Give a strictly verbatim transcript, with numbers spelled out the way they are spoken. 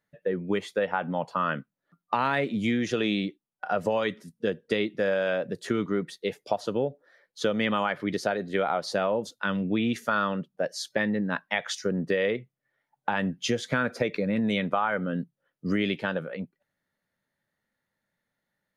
They wish they had more time. I usually avoid the date, the, the tour groups if possible. So me and my wife, we decided to do it ourselves. And we found that spending that extra day and just kind of taking in the environment really kind of